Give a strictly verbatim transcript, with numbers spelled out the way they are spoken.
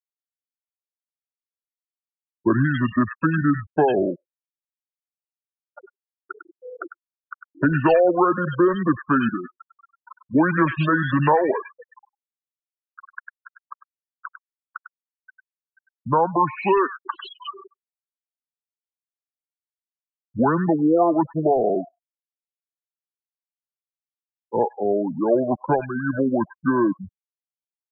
But he's a defeated foe. He's already been defeated. We just need to know it. Number six. Win the war with love. Uh-oh, you overcome evil with good.